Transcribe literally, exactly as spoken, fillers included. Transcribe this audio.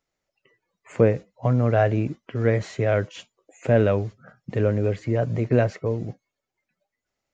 Fue Honorary Research Fellow de la Universidad de Glasgow.